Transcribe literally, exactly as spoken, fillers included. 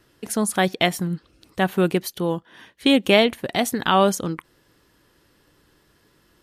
abwechslungsreich essen. Dafür gibst du viel Geld für Essen aus und